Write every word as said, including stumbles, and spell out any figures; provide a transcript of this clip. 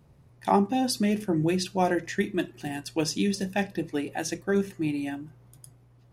Compost made from wastewater treatment plants was used effectively as a growth medium.